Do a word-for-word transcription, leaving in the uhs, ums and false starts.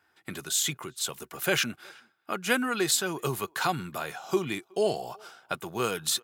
into the secrets of the profession, are generally so overcome by holy awe at the words